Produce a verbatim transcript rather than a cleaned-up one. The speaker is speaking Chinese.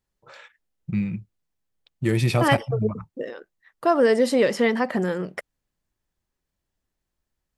嗯，有一些小那还挺有彩蛋吧。意思的，怪不得就是有些人他可能